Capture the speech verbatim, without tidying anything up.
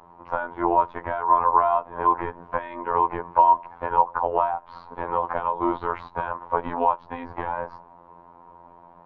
Sometimes you watch a guy run a route and he'll get banged or he'll get bumped and he'll collapse and they'll kind of lose their stem. But you watch these guys,